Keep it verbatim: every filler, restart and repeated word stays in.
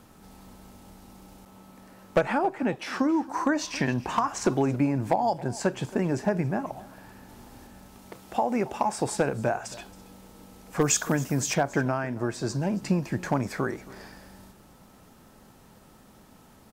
But how can a true Christian possibly be involved in such a thing as heavy metal? Paul the Apostle said it best. First Corinthians chapter nine, verses nineteen through twenty-three.